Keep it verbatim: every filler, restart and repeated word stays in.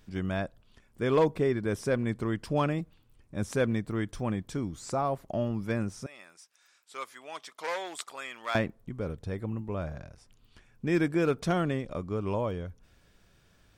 Met. They're located at seventy-three twenty and seventy-three twenty-two South on Vincennes. So if you want your clothes clean right, you better take them to Blast. Need a good attorney, a good lawyer?